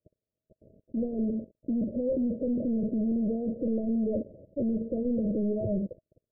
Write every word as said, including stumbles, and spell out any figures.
Then you turn something of the universal language and the soul of the world.